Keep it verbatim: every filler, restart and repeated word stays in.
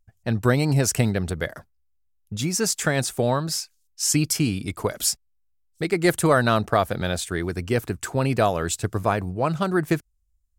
and bringing His kingdom to bear. Jesus transforms, C T equips. Make a gift to our nonprofit ministry with a gift of twenty dollars to provide one hundred fifty